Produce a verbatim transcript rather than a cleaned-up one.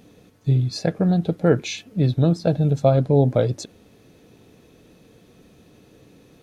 The Sacramento perch is most identifiable by its